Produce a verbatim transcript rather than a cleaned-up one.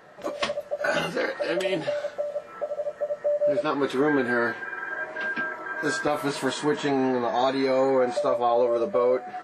Uh, there, I mean, there's not much room in here. This stuff is for switching the audio and stuff all over the boat.